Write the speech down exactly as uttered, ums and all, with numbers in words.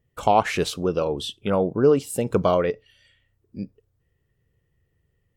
cautious with those. You know, really think about it.